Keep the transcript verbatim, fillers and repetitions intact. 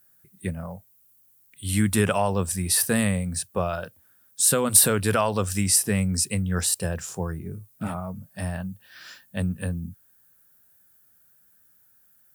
you know, you did all of these things, but so-and-so did all of these things in your stead for you. Yeah. Um, and, and, and